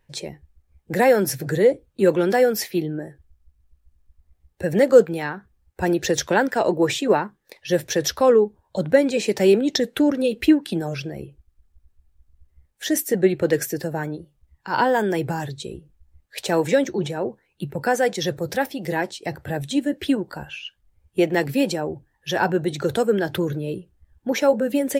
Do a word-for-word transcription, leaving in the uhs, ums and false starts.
grając w gry i oglądając filmy. Pewnego dnia pani przedszkolanka ogłosiła, że w przedszkolu odbędzie się tajemniczy turniej piłki nożnej. Wszyscy byli podekscytowani, a Alan najbardziej. Chciał wziąć udział i pokazać, że potrafi grać jak prawdziwy piłkarz. Jednak wiedział, że aby być gotowym na turniej, musiałby więcej